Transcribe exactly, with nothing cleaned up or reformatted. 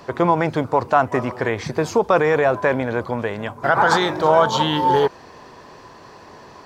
perché è un momento importante di crescita. Il suo parere al termine del convegno. Rappresento oggi le